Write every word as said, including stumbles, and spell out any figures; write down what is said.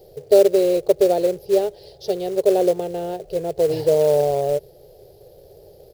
Director de COPE Valencia, soñando con la Lomana que no ha podido